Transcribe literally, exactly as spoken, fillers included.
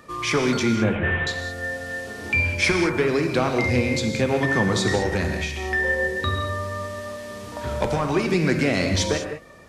Shirley G. Measures. Sherwood Bailey, Donald Haynes, and Kendall McComas have all vanished. Upon leaving the gang, Spe-